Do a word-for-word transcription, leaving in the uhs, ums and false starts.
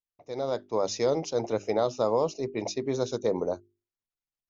Una trentena d'actuacions entre finals d'agost i principis de setembre.